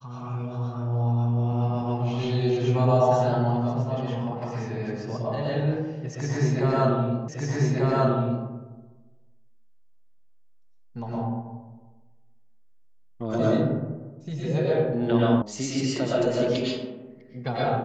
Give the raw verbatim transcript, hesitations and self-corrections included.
Alors, je vais lancer un nom, parce que je crois que c'est soit L. Est-ce que c'est égal? Est-ce que c'est égal? Non. Ouais. Si, si, c'est L. Non. Si, si, c'est statistique. Égal.